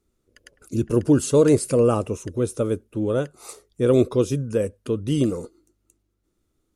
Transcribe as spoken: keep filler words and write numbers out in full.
Il propulsore installato su questa vettura era un cosiddetto Dino.